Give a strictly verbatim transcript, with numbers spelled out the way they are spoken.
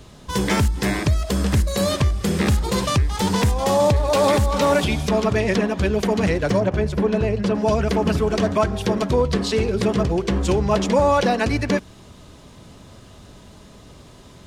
For my bed and a pillow for my head. I got a pencil full of lead and some water for my throat. I got buttons for my coat and sails on my boat. So much more than I needed before.